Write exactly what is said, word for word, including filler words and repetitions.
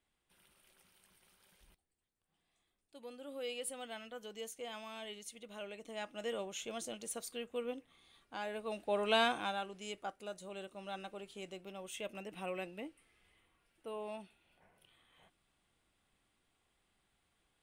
তো বন্ধুরা হয়ে গেছে আমার রান্নাটা। যদি আজকে আমার এই রেসিপিটি ভালো লেগে থাকে আপনাদের, অবশ্যই আমার চ্যানেলটি সাবস্ক্রাইব করবেন। আর এরকম করলা আর আলু দিয়ে পাতলা ঝোল এরকম রান্না করে খেয়ে দেখবেন, অবশ্যই আপনাদের ভালো লাগবে। তো